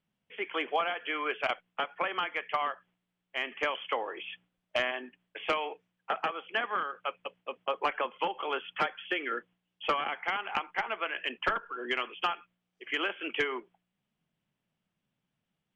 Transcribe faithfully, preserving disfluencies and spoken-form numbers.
basically what I do is I, I play my guitar and tell stories. And so I, I was never a, a, a, like a vocalist type singer. So I kind of, I'm kind of an interpreter, you know, it's not, if you listen to